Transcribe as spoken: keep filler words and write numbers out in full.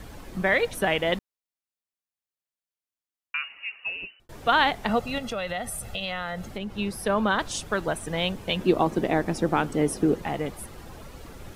I'm very excited. But I hope you enjoy this, and thank you so much for listening. Thank you also to Erica Cervantes, who edits